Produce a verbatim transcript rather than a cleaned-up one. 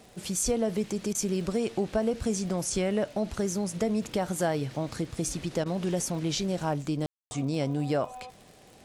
Officiel avait été célébré au palais présidentiel en présence d'Hamid Karzai, rentré précipitamment de l'Assemblée générale des Nations unies à New York.